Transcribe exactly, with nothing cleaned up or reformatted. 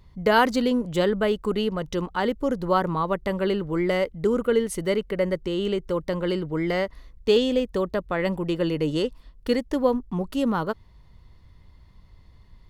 டார்ஜிலிங், ஜல்பைகுரி மற்றும் அலிபுர்துவார் மாவட்டங்களில் உள்ள டூர்களில் சிதறிக் கிடந்த தேயிலைத் தோட்டங்களில் உள்ள தேயிலைத் தோட்டப் பழங்குடிகளிடையே கிறித்துவம் முக்கியமாகப்